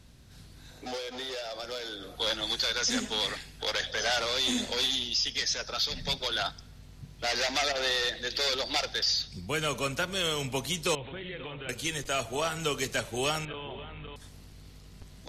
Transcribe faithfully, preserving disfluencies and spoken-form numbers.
Buen día, Manuel. Bueno, muchas gracias por, por esperar. Hoy hoy sí que se atrasó un poco la, la llamada de, de todos los martes. Bueno, contame un poquito, Ofelia, ¿contra quién estás jugando? ¿Qué estás jugando?